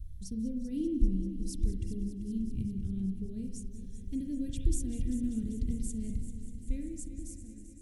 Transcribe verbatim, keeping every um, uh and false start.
of the rainbow, whispered Tourmaline in an awed voice, and the witch beside her nodded and said, "Fairies of the sky."